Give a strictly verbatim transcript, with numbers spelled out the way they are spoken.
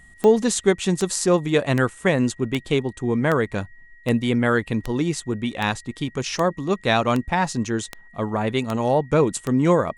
Full descriptions of Sylvia and her friends would be cabled to America, and the American police would be asked to keep a sharp lookout on passengers arriving on all boats from Europe.